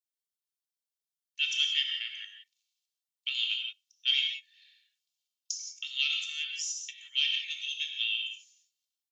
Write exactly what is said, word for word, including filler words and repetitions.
That's my favorite memory. I love it. I mean, a lot of times it reminded me a little bit of